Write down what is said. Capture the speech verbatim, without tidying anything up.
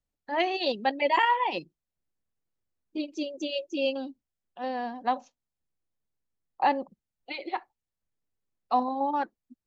เฮ้ยมันไม่ได้จริงจริงจริงจริงเออแล้วอันเอ้ยถ้าอ๋อ